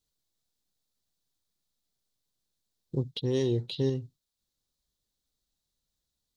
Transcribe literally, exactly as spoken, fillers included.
Ok, ok.